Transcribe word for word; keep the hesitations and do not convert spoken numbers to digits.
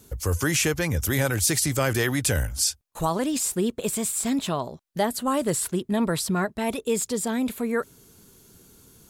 for free shipping and three sixty-five day returns. Quality sleep is essential. That's why the Sleep Number Smart Bed is designed for your